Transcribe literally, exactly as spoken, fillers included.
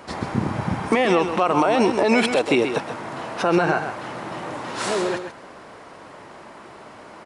Mie en ollut varma, en, en yhtään tiedä. Saa nähdä.